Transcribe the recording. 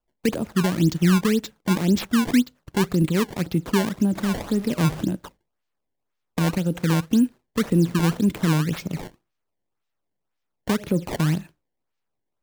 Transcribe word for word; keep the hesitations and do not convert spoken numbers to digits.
wird auch wieder entriegelt und anschließend durch den Druck auf die Türöffnertaste geöffnet. Weitere Toiletten befinden sich im Kellergeschoss. Der Clubsaal.